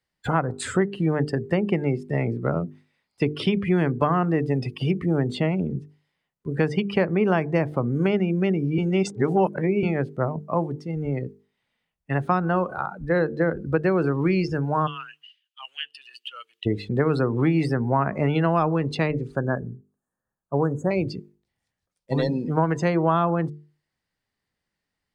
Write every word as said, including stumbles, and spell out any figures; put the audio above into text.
try to trick you into thinking these things, bro, to keep you in bondage and to keep you in chains. Because he kept me like that for many, many years, bro, over ten years. And if I know, uh, there, there, but there was a reason why I went through this drug addiction. There was a reason why, and you know, I wouldn't change it for nothing. I wouldn't change it. And then, you want me to tell you why I wouldn't?